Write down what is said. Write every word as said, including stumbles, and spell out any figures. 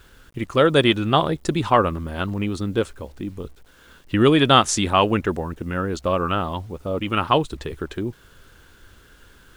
He declared that he did not like to be hard on a man when he was in difficulty, but he really did not see how Winterbourne could marry his daughter now, without even a house to take her to.